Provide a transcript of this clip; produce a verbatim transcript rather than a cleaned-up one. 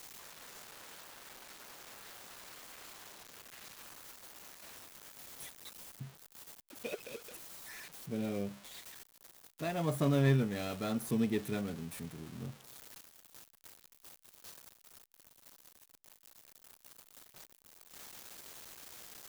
Bravo. Ben ama sana veririm ya. Ben sonu getiremedim çünkü burada.